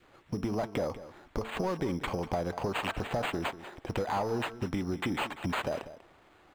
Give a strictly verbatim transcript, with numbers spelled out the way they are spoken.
would be let go before being told by the course's professors that their hours would be reduced instead.